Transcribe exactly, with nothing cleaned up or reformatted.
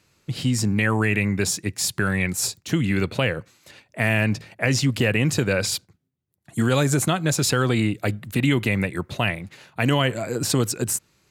he's narrating this experience to you, the player. And as you get into this, you realize it's not necessarily a video game that you're playing. I know I, uh, so it's, it's